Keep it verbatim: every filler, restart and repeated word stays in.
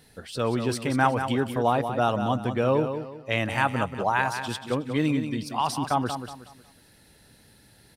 So we just came out with Geared for Life about a month ago and having a blast, just getting these awesome conversations.